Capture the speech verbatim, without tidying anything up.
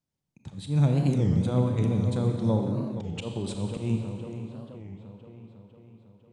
頭先喺喜靈洲喜靈洲路跌咗部手機。